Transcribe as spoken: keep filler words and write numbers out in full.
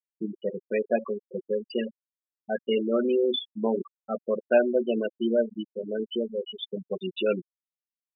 interpreta con frecuencia a Thelonious Monk, aportando llamativas disonancias a sus composiciones.